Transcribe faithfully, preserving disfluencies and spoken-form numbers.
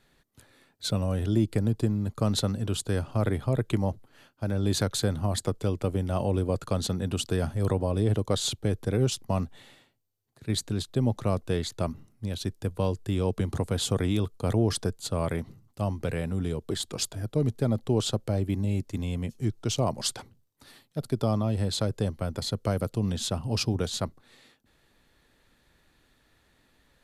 sanoi Liike Nytin kansanedustaja Harri Harkimo. Hänen lisäkseen haastateltavina olivat kansanedustaja eurovaaliehdokas Peter Östman kristillisdemokraateista ja sitten valtio-opin professori Ilkka Ruostetsaari Tampereen yliopistosta ja toimittajana tuossa Päivi Neitiniemi Ykkösaamosta. Jatketaan aiheessa eteenpäin tässä päivätunnissa osuudessa.